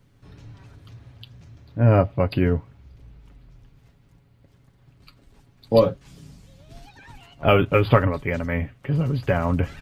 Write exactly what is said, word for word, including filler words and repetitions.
Ah, fuck you. What? I was, I was talking about the enemy, because I was downed.